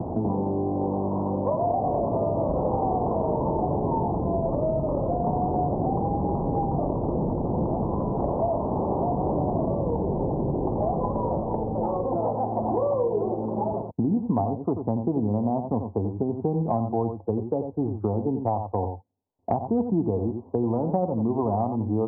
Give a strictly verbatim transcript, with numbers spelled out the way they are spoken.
These mice were sent to the International Space Station on board SpaceX's Dragon capsule. After a few days, they learned how to move around in zero